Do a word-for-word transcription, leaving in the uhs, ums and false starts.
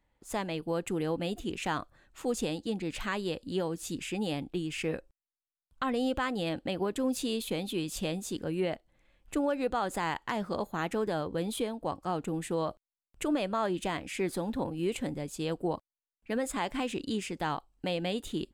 在美国主流媒体上，付钱印制插业已有几十年历史。二零一八年美国中期选举前几个月，中国日报在爱荷华州的文宣广告中说，中美贸易战是总统愚蠢的结果，人们才开始意识到美媒体